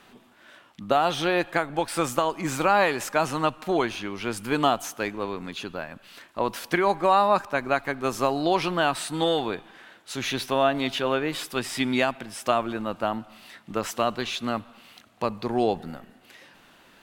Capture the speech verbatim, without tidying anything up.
Даже как Бог создал Израиль, сказано позже, уже с двенадцатой главы мы читаем. А вот в трех главах, тогда, когда заложены основы существования человечества, семья представлена там достаточно подробно.